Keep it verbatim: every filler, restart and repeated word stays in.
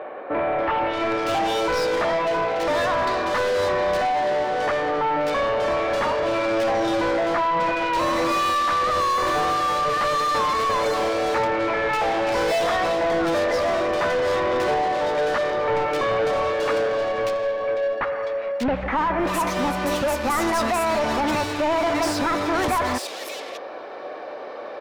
Miss calling text messages, I know better than to get it, it's my food up.